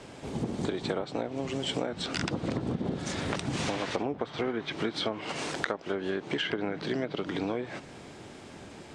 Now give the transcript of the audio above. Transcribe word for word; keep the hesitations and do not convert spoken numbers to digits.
Третий раз, наверное, уже начинается. Вот, а мы построили теплицу капля ви ай пи шириной три метра, длиной